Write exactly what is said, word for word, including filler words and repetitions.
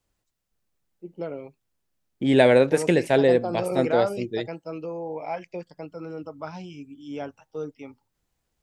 Sí, claro. Y la verdad es Como que le que está sale cantando en bastante, grave, bastante está bien. cantando alto, está cantando en notas bajas y, y altas todo el tiempo.